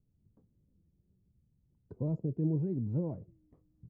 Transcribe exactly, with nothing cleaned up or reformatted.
Классный ты мужик, Джой!